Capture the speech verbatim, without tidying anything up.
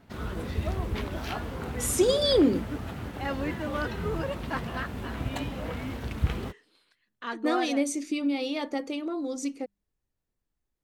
Sim! É muita loucura. Agora... Não, e nesse filme aí até tem uma música